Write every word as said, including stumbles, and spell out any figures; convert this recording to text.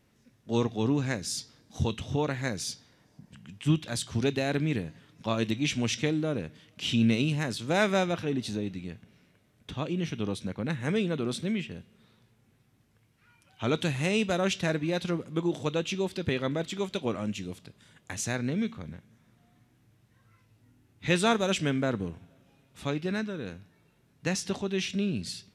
قرقرو هست، خودخور هست، زود از کوره در میره، قاعدگیش مشکل داره، کینه‌ای هست و و و خیلی چیزای دیگه. تا اینشو درست نکنه همه اینا درست نمیشه. حالا تو هی براش تربیت رو بگو خدا چی گفته، پیغمبر چی گفته، قرآن چی گفته، اثر نمیکنه. هزار براش منبر برو، فایده نداره، دست خودش نیست.